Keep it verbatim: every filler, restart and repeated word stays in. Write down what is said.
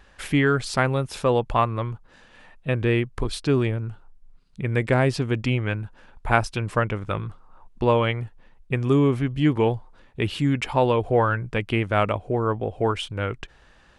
Fear, silence fell upon them, and a postilion, in the guise of a demon, passed in front of them, blowing, in lieu of a bugle, a huge hollow horn that gave out a horrible hoarse note.